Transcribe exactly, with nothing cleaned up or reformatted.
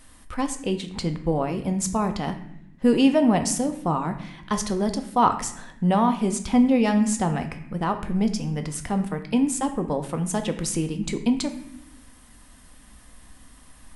press-agented boy in Sparta, who even went so far as to let a fox gnaw his tender young stomach without permitting the discomfort inseparable from such a proceeding to interfere